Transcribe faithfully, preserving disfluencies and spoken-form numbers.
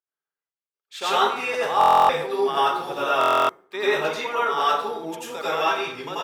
શાંતિએ હા કહેતું માથું હલાવ્યું. તે હજી પણ માથું ઊંચું કરવાની હિંમત